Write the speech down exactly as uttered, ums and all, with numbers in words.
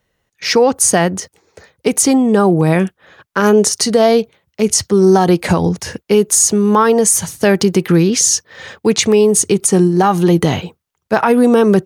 Short said, it's in nowhere, and today it's bloody cold. It's minus thirty degrees, which means it's a lovely day. But I remember